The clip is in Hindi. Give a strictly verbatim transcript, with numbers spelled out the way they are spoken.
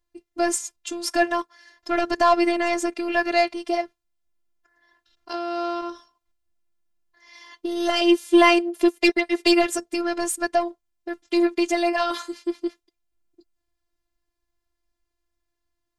बस चूज करना, थोड़ा बता भी देना ऐसा क्यों लग रहा है, ठीक है। लाइफ लाइन फिफ्टी पे फिफ्टी कर सकती हूँ मैं, बस बताओ फिफ्टी फिफ्टी चलेगा।